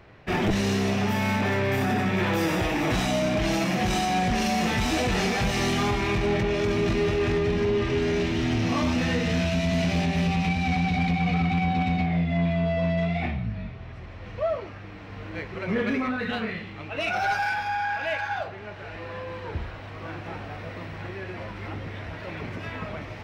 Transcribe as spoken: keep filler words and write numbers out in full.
Balik. Balik.